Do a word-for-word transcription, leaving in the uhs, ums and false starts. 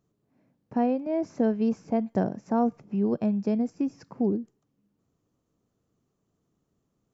Pioneer Service Centre South View and Genesis School